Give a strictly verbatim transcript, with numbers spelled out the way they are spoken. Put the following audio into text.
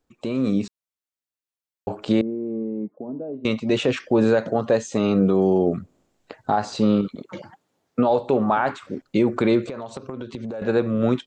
Tem isso, porque quando a gente deixa as coisas acontecendo assim no automático, eu creio que a nossa produtividade ela é muito